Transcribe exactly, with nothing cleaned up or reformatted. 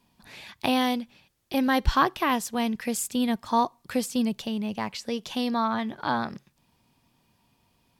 And in my podcast, when Christina call, Christina Koenig actually came on, um,